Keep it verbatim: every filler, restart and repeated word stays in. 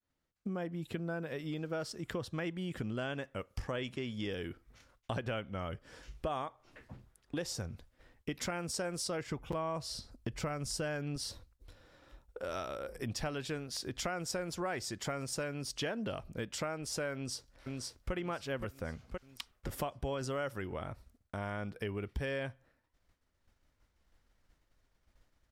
Maybe you can learn it at a university course. Maybe you can learn it at PragerU. I don't know. But, listen, it transcends social class. It transcends uh, intelligence. It transcends race. It transcends gender. It transcends pretty much everything. The fuckboys are everywhere. And it would appear